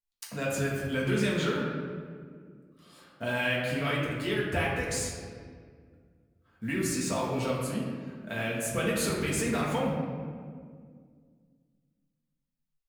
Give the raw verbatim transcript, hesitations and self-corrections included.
That's it. Le deuxième jeu, euh, qui va être Gear Tactics, lui aussi sort aujourd'hui, euh, disponible sur P C dans le fond.